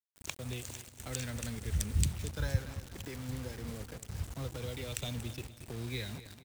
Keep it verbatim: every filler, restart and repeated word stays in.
അപ്പം അവിടെ നിന്ന് രണ്ടെണ്ണം കിട്ടിയിട്ടുണ്ട്. ഇത്ര ടീമിങ്ങും കാര്യങ്ങളൊക്കെ നമ്മൾ പരിപാടി അവസാനിപ്പിച്ച് പോവുകയാണ്.